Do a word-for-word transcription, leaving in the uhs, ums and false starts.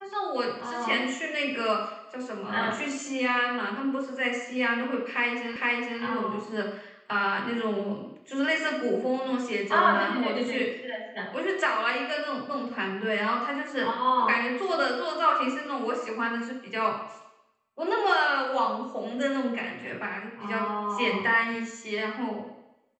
像我之前哦。去那个叫什么，嗯。去西安嘛，他们不是在西安都会拍一些拍一些那种就哦。是，呃，那种就是类似古风那种写真哦，嘛，对然后我就去对对对对，是的是的。我去找了一个那种那种团队，然后他就是我感哦。觉做的做的造型是那种我喜欢的是比较不那么网红的那种感觉吧，就比较简哦。单一些，然后